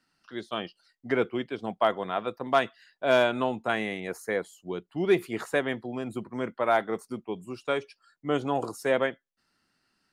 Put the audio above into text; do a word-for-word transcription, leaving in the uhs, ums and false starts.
inscrições gratuitas, não pagam nada, também uh, não têm acesso a tudo, enfim, recebem pelo menos o primeiro parágrafo de todos os textos, mas não recebem